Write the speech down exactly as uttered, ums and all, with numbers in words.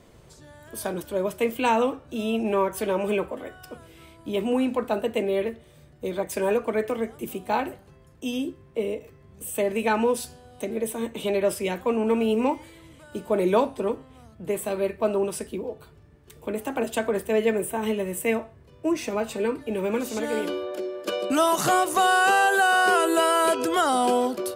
O sea, nuestro ego está inflado y no accionamos en lo correcto. Y es muy importante tener, eh, reaccionar en lo correcto, rectificar y eh, ser, digamos, tener esa generosidad con uno mismo y con el otro, de saber cuando uno se equivoca. Con esta paracha, con este bello mensaje, les deseo un Shabbat Shalom y nos vemos la semana que viene.